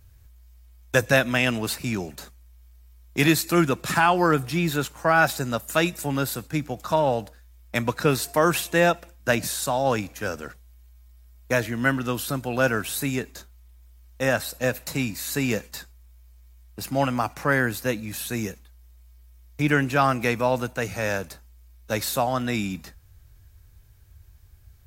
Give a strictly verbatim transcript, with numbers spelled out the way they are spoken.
that that man was healed. It is through the power of Jesus Christ and the faithfulness of people called, and because first step, they saw each other. Guys, you remember those simple letters, see it, S, F, T, see it. This morning my prayer is that you see it. Peter and John gave all that they had. They saw a need.